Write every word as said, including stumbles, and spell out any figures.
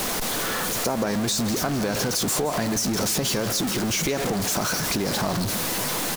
Dabei müssen die Anwärter zuvor eines ihrer Fächer zu ihrem Schwerpunktfach erklärt haben.